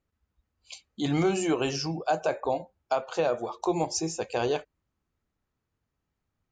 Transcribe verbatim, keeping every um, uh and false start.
Il mesure et joue attaquant après avoir commencé sa carrière.